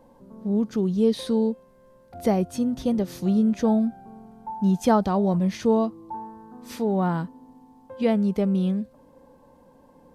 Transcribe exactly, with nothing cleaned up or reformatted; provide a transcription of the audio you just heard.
吾主耶稣，在今天的福音中，你教导我们说，父啊，愿你的名